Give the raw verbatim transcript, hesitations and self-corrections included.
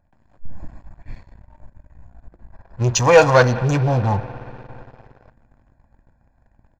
Ничего я говорить не буду.